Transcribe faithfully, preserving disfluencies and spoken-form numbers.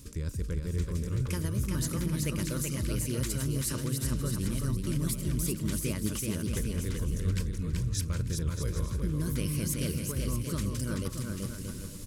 te hace perder el control. Cada vez más jóvenes de catorce a dieciocho años apuestan por dinero y muestran signos de adicción. Perder el control es parte del juego. No dejes que el juego controle todo.